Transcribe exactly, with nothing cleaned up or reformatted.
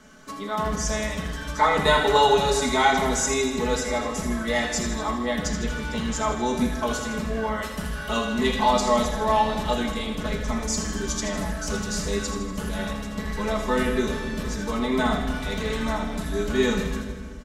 You know what I'm saying? Comment down below what else you guys want to see, what else you guys want to see me react to. I'm reacting to different things. I will be posting more of Myth All-Stars Brawl and other gameplay coming soon to this channel, so just stay tuned for that. Without further ado, this is your boy Nick Nine, aka Nine. You feel me?